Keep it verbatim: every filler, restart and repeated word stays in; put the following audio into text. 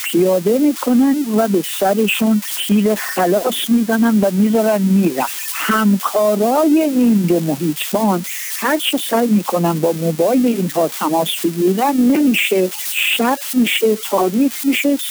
پیاده میکنن و به سرشون تیر خلاص میزنن و میذارن میرن. همکارای این دو محیطبان هر چه سعی میکنن با موبایل اینها تماس بگیرن نمیشه، شب میشه، تاریک میشه،